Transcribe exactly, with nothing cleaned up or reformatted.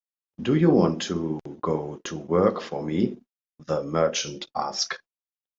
“Do you want to go to work for me?” the merchant asked.